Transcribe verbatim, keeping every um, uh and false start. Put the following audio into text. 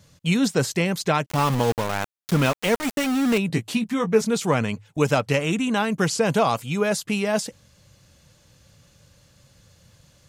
Use the Stamps dot com mobile app to mail everything you need to keep your business running with up to eighty-nine percent off U S P S